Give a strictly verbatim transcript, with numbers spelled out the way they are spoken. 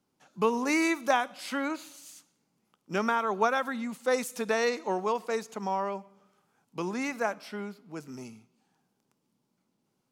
Believe that truth, no matter whatever you face today or will face tomorrow. Believe that truth with me.